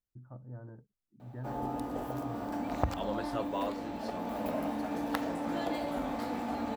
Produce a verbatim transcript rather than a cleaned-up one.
ka- yani genel olarak çok önemli. Ama mesela bazı insanlar var. Bir tane insan var, bayağı